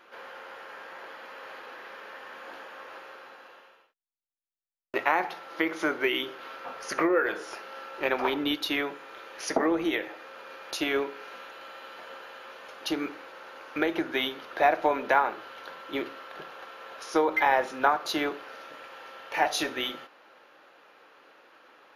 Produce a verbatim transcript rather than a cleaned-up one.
After fix the screws, and we need to screw here to to make the platform down, you so as not to touch the